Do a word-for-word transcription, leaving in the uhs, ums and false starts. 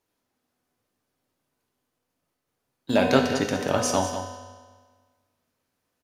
La dot était intéressant.